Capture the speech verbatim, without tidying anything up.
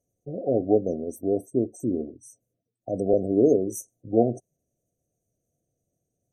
or woman is worth your tears, and the one who is won't